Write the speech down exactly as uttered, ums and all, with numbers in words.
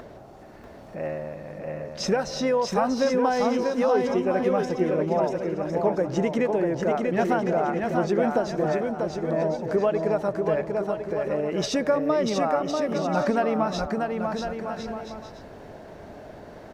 えー、チラシをさんぜんまい用意していただきましたけれども、今回自力でというか皆さんが自分たちでお配りくださって、いっしゅうかんまえにはなくなりました。